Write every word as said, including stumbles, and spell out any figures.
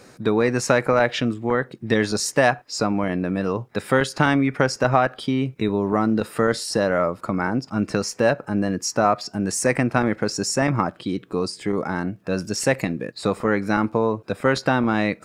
The way the cycle actions work, there's a step somewhere in the middle. The first time you press the hotkey, it will run the first set of commands until step, and then it stops. And the second time you press the same hotkey, it goes through and does the second bit. So for example, the first time I